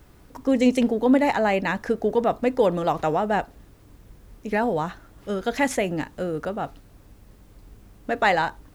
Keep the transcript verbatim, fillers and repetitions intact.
กูจริงๆกูก็ไม่ได้อะไรนะคือกูก็แบบไม่โกรธมึงหรอกแต่ว่าแบบอีกแล้วเหรอวะเออก็แค่เซ็งอ่ะเออก็แบบไม่ไปละ